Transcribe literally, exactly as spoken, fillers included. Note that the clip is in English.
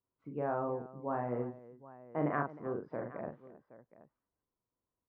C O was an absolute circus.